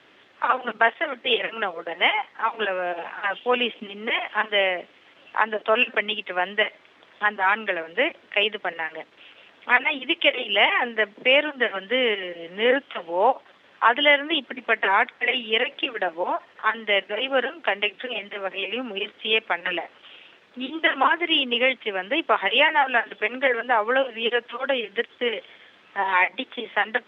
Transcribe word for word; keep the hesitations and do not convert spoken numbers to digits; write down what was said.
அவங்க பஸ்ஸை விட்டு இறங்கின உடனே அவங்கள போலீஸ் நின்று அந்த அந்த தொல்லை பண்ணிக்கிட்டு வந்த அந்த ஆண்களை வந்து கைது பண்ணாங்க. ஆனால் இதுக்கிடையில அந்த பேருந்தை வந்து நிறுத்தவோ அதுல இருந்து இப்படிப்பட்ட ஆட்களை இறக்கி விடவோ அந்த டிரைவரும் கண்டக்டரும் எந்த வகையிலையும் முயற்சியே பண்ணல. இந்த மாதிரி நிகழ்ச்சி வந்து இப்ப ஹரியானாவில் அந்த பெண்கள் வந்து அவ்வளவு வீரத்தோட எதிர்த்து அடிச்சு சண்டை